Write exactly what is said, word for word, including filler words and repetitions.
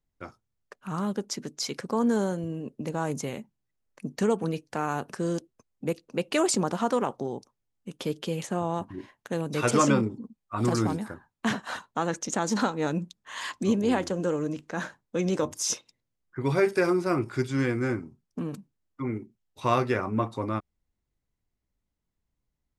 아, 그치, 그치. 그거는 내가 이제 들어보니까 그 몇, 몇 개월씩마다 하더라고. 이렇게, 이렇게 해서, 그리고 내 자주 체중, 하면 안 자주 하면? 오르니까. 아, 그치. 자주 하면 어, 미미할 어. 정도로 오르니까 의미가 어. 없지. 그거 할 때 항상 그 주에는 응. 좀 과하게 안 맞거나